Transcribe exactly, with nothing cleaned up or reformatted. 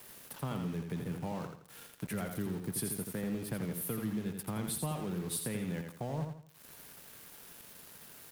time when they've been hit hard. The drive-thru will consist of families having a thirty-minute time slot where they will stay in their car